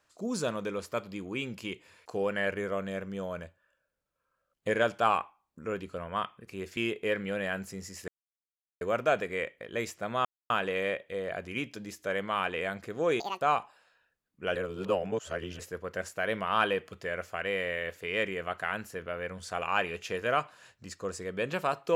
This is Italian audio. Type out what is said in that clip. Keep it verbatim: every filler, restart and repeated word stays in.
Scusano dello stato di Winky con Harry, Ron e Hermione. In realtà loro dicono, ma che Hermione anzi insiste, guardate che lei sta male, eh, ha diritto di stare male, e anche voi in realtà l'alero del domo sareste poter stare male, poter fare ferie, vacanze, avere un salario, eccetera, discorsi che abbiamo già fatto,